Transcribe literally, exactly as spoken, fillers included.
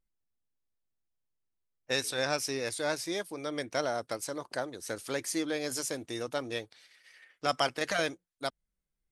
Eso es así, eso es así, es fundamental, adaptarse a los cambios, ser flexible en ese sentido también. La parte académica.